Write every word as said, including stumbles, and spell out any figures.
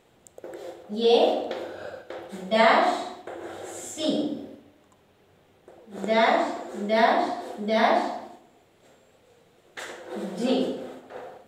A dash C dash dash dash G.